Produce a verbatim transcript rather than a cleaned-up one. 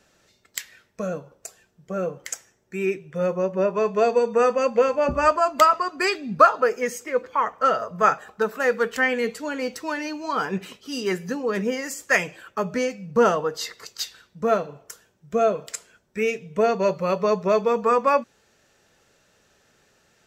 Bo, bo, big Bubba, Bubba, Bubba, Bubba, Bubba, Bubba, Bubba, Big Bubba is still part of uh, the Flavor Train in twenty twenty-one. He is doing his thing. A Big Bubba, Bubba, Bubba, Big Bubba, Bubba, Bubba, Bubba.